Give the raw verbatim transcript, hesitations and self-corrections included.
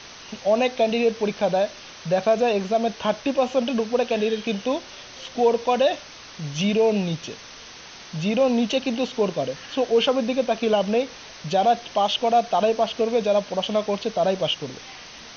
অনেক ক্যান্ডিডেট পরীক্ষা দেয়, দেখা যায় এক্সামের থার্টি পার্সেন্টের উপরে ক্যান্ডিডেট কিন্তু স্কোর করে জিরোর নিচে, জিরোর নিচে কিন্তু স্কোর করে। সো ওইসবের দিকে তাকিয়ে লাভ নেই, যারা পাস করার তারাই পাস করবে, যারা পড়াশোনা করছে তারাই পাস করবে।